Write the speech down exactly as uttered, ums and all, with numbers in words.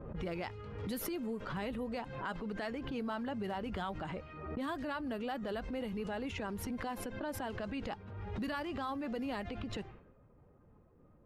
दिया गया, जिससे वो घायल हो गया। आपको बता दें कि ये मामला बिरारी गाँव का है। यहाँ ग्राम नगला दलप में रहने वाले श्याम सिंह का सत्रह साल का बेटा बिरारी गाँव में बनी आटे की चक्की